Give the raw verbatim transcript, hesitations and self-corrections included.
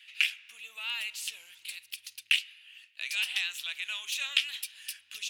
Pull a wide circuit. I got hands like an ocean. Push